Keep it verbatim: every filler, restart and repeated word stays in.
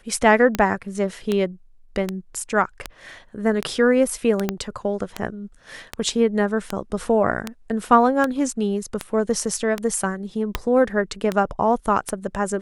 He staggered back as if he had been struck. Then a curious feeling took hold of him, which he had never felt before, and falling on his knees before the Sister of the Sun, he implored her to give up all thoughts of the peasant